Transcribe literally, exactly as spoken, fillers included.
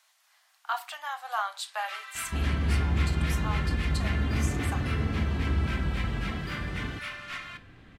After an avalanche buried the skiing resort, it was hard to determine this exactly.